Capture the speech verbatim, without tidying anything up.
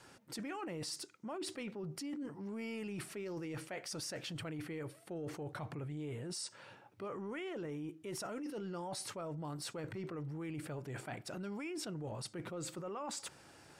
To be honest, most people didn't really feel the effects of Section twenty-four for a couple of years. But really, it's only the last twelve months where people have really felt the effect. And the reason was because for the last